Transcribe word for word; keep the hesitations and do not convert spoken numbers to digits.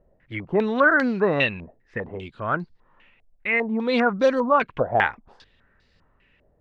"You can learn then," said Hacon, "and you may have better luck, perhaps."